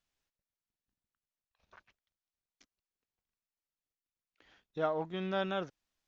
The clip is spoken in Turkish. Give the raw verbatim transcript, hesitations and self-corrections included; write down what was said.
Ya o günler nerede?